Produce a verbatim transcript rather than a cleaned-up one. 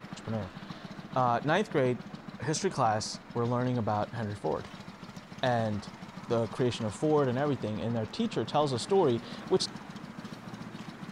entrepreneur. Uh, ninth grade history class, we're learning about Henry Ford and the creation of Ford and everything, and our teacher tells a story which